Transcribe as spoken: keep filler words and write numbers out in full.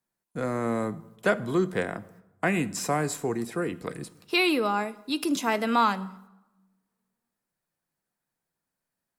Uh, that blue pair, I need size forty-three, please. Here you are. You can try them on.